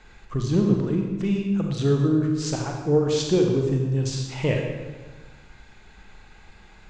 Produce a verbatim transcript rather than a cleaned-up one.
Presumably, the observer sat or stood within this head.